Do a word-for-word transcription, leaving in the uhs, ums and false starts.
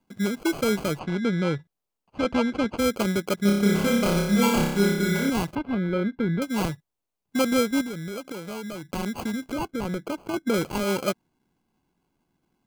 Nếu cứ rơi vào phía đường nổi, hệ thống trò chơi còn được cập nhật từ phiên bản mua từ những nhà phát hành lớn từ nước ngoài. Một điều ưu điểm nữa của ROM bảy tám chín Club là được cấp phép bởi iOS.